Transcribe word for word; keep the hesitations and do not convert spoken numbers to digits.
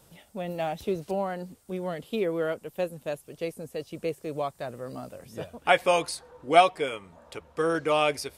when uh, she was born, we weren't here. We were out to Pheasant Fest, but Jason said she basically walked out of her mother. So. Yeah. Hi, folks. Welcome to Bird Dogs of